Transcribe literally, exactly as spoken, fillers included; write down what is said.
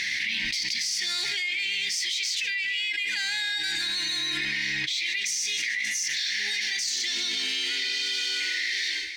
So she's dreaming all alone, sharing secrets with us.